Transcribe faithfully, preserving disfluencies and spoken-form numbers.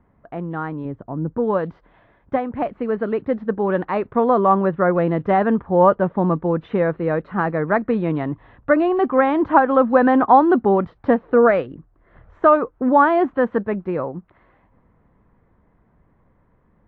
and nine years on the board. Dame Patsy was elected to the board in April along with Rowena Davenport, the former board chair of the Otago Rugby Union, bringing the grand total of women on the board to three. So why is this a big deal?